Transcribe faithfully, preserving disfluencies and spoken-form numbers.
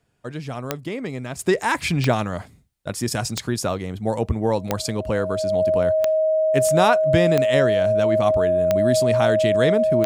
largest genre of gaming, and that's the action genre. That's the Assassin's Creed style games, more open world, more single player versus multiplayer. It's not been an area that we've operated in. We recently hired Jade Raymond, who